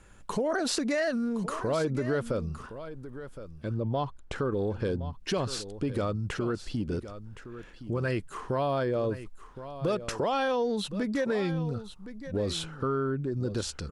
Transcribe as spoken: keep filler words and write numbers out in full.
"Chorus again!" Chorus cried again, the Gryphon. Cried the Gryphon. And the Mock Turtle had mock just turtle begun, had to, just repeat begun to repeat it when a cry of, a cry "The of, trial's the beginning!" Trials beginning was heard in the distance.